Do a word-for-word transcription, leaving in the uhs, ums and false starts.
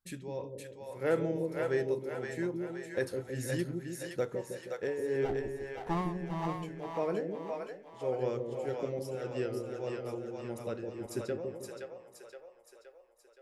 tu dois vraiment travailler ta posture, être visible, d'accord? Et quand tu m'en parlais, genre euh, quand tu as commencé à dire, voilà, où on installer, et cetera